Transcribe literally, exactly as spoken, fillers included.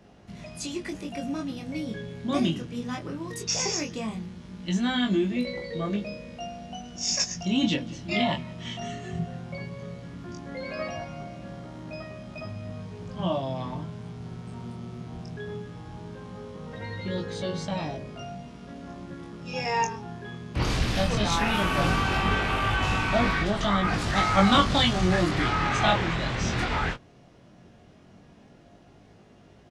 So you can think of Mummy and me. Mummy. Then it'll be like we're all together again. Isn't that a movie? Mummy? In Egypt, yeah. Aww. You look so sad. Yeah. That's so sweet of her. Oh, war time. I, I'm not playing War Greed. Stop with this.